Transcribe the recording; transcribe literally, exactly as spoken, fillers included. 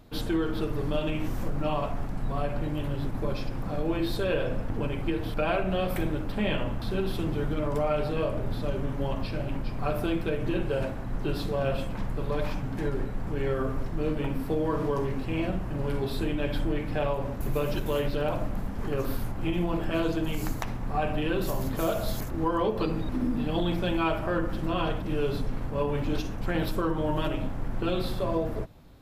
Stewards of the money or not, my opinion is a question. I always said, when it gets bad enough in the town, citizens are going to rise up and say we want change. I think they did that this last election period. We are moving forward where we can, and we will see next week how the budget lays out. If anyone has any ideas on cuts, we're open. The only thing I've heard tonight is, well, we just transfer more money. It does solve